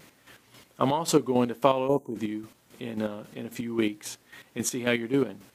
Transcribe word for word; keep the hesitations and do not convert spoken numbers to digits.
I'm also going to follow up with you in, uh, in a few weeks and see how you're doing.